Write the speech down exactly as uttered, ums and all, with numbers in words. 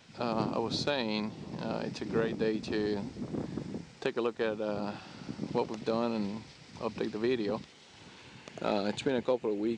uh, I was saying, uh, it's a great day to take a look at uh, what we've done and update the video. Uh, it's been a couple of weeks